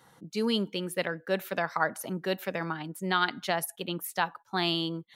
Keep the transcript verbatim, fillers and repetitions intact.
doing things that are good for their hearts and good for their minds, not just getting stuck playing